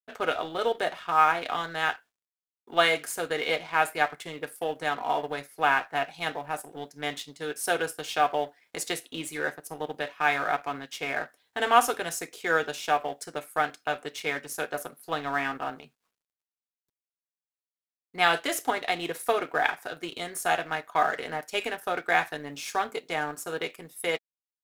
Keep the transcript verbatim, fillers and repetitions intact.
put it a little bit high on that leg so that it has the opportunity to fold down all the way flat. That handle has a little dimension to it. So does the shovel. It's just easier if it's a little bit higher up on the chair. And I'm also going to secure the shovel to the front of the chair just so it doesn't fling around on me. Now at this point I need a photograph of the inside of my card, and I've taken a photograph and then shrunk it down so that it can fit